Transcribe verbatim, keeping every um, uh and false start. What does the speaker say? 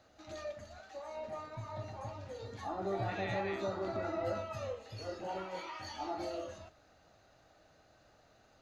আমাদের ঢাকা শহরের সর্বোচ্চ আমাদের